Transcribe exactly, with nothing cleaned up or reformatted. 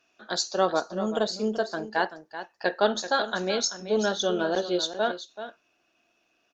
es troba en un recinte tancat que consta a més d'una zona de gespa